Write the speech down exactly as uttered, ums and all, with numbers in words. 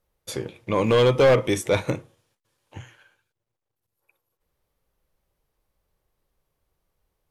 Sí, no, no, no te voy a dar pista.